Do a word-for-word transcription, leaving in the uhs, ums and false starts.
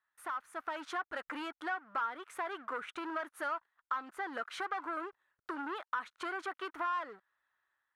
साफसफाईच्या प्रक्रियेतलं बारीक सारीक गोष्टींवरचं आमचं लक्ष बघून तुम्ही आश्चर्यचकित व्हाल.